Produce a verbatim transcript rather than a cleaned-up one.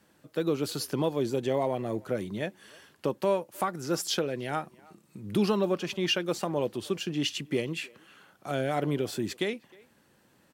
tego, że systemowość zadziałała na Ukrainie, to to fakt zestrzelenia dużo nowocześniejszego samolotu S U trzydzieści pięć armii rosyjskiej